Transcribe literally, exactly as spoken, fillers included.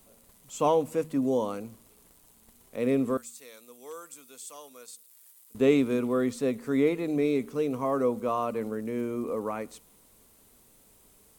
Psalm fifty-one, and in verse ten, the words of the psalmist David, where he said, "Create in me a clean heart, O God, and renew a right spirit."